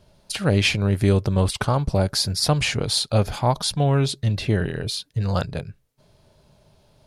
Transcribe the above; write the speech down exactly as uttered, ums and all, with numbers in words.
Restoration revealed the most complex and sumptuous of Hawksmoor's interiors in London.